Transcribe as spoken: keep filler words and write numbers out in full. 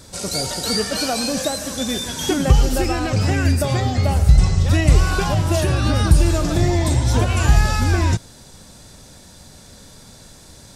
Così facevamo dei salti così sul letto davanti, donna, sì, così non vince.